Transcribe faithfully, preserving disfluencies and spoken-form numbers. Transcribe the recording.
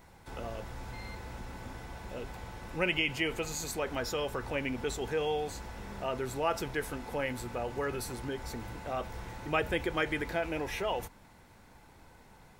uh, uh, renegade geophysicists like myself are claiming abyssal hills. Uh, there's lots of different claims about where this is mixing. Uh, you might think it might be the continental shelf.